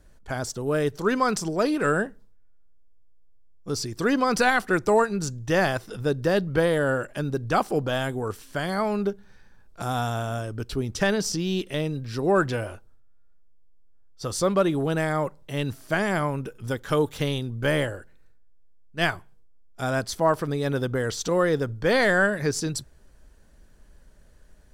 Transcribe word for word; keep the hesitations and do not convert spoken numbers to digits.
passed away. Three months later, let's see, three months after Thornton's death, the dead bear and the duffel bag were found uh, between Tennessee and Georgia. So somebody went out and found the cocaine bear. Now, uh, that's far from the end of the bear story. The bear has since